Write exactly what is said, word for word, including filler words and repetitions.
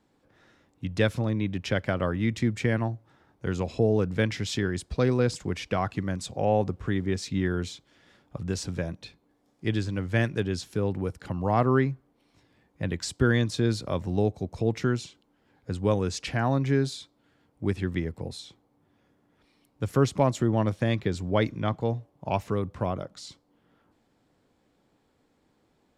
You definitely need to check out our YouTube channel. There's a whole Adventure Series playlist which documents all the previous years of this event. It is an event that is filled with camaraderie and experiences of local cultures, as well as challenges with your vehicles. The first sponsor we want to thank is White Knuckle Off-Road Products.